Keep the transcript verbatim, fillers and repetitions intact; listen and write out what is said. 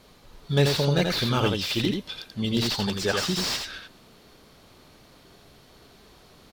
Mais son ex-mari Philippe, ministre en exercice,